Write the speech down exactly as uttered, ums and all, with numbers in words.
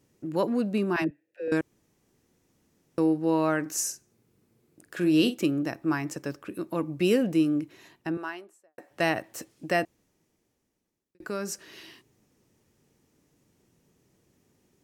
what would be my purpose towards creating that mindset that, or building a mindset that that because